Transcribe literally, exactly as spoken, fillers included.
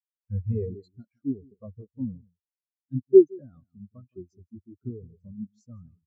Her hair was cut short above her forehead, and pushed out in bunches of little curls on each side.